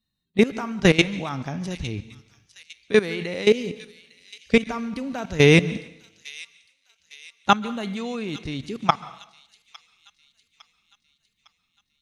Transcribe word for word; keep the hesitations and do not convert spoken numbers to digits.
Nếu tâm thiện, hoàn cảnh sẽ thiện. Quý vị để ý, khi tâm chúng ta thiện, tâm chúng ta vui thì trước mặt